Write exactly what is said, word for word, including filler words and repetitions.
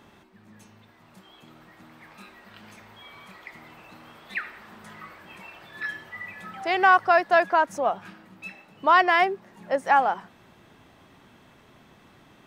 Tēnā koutou katoa. My name is Ella.